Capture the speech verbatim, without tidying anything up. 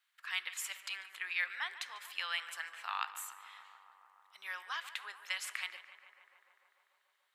kind of sifting through your mental feelings and thoughts, and you're left with this kind of